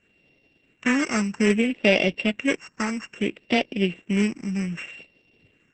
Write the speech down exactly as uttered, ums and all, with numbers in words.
I am craving for a chocolate sponge cake that is mint mousse.